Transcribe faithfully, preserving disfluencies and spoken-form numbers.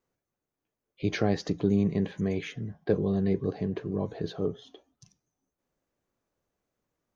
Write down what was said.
He tries to glean information that will enable him to rob his host.